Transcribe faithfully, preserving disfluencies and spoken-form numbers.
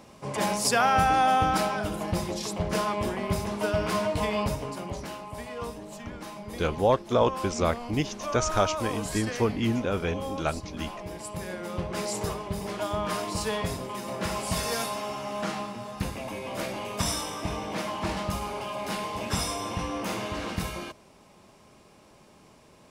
Der Wortlaut besagt nicht, dass Kaschmir in dem von Ihnen erwähnten Land liegt.